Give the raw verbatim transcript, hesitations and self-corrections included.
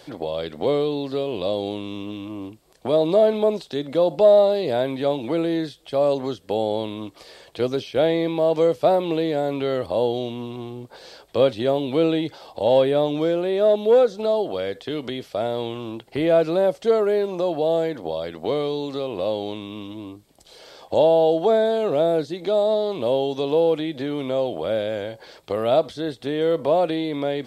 Wide world alone. Well, nine months did go by, and young Willie's child was born, to the shame of her family and her home. But young Willie, oh young William, was nowhere to be found. He had left her in the wide, wide world alone. Oh, where has he gone? Oh, the Lord he do know where. Perhaps his dear body may